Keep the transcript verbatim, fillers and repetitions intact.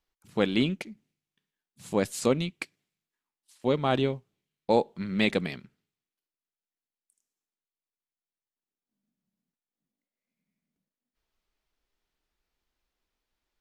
¿Fue Link? ¿Fue Sonic? ¿Fue Mario? ¿O Mega Man?